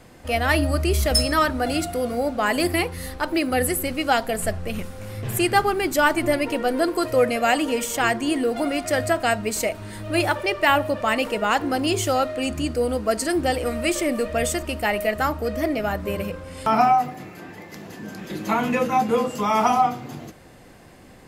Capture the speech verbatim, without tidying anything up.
कहना युवती शबीना और मनीष दोनों बालिग हैं, अपनी मर्जी से विवाह कर सकते हैं। सीतापुर में जाति धर्म के बंधन को तोड़ने वाली ये शादी लोगों में चर्चा का विषय। वही अपने प्यार को पाने के बाद मनीष और प्रीति दोनों बजरंग दल एवं विश्व हिंदू परिषद के कार्यकर्ताओं को धन्यवाद दे रहे। स्थान देवता स्वाहा।